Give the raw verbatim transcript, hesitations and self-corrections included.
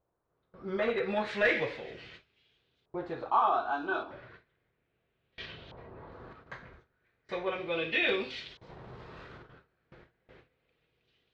made it more flavorful. Which is odd, I know. So what I'm going to do